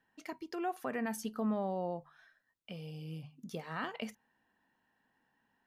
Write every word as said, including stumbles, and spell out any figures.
el capítulo fueron así como, eh, ya,